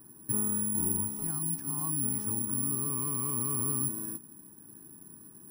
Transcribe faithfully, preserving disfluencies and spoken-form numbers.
我想唱一首歌。